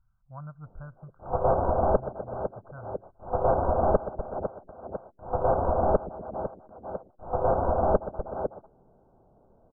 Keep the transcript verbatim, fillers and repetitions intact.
One of the peasants was the carriage.